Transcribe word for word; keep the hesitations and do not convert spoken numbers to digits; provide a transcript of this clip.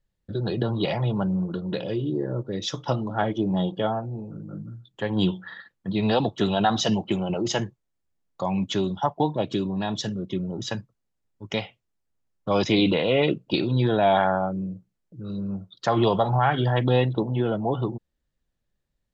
Tôi nghĩ đơn giản thì mình đừng để ý ờ, về xuất thân của hai trường này cho cho nhiều. Mình chỉ nhớ một trường là nam sinh, một trường là nữ sinh, còn trường Hóc là trường nam sinh và trường nữ sinh. Ok. Rồi thì để kiểu như là um, trau dồi văn hóa giữa hai bên cũng như là mối hữu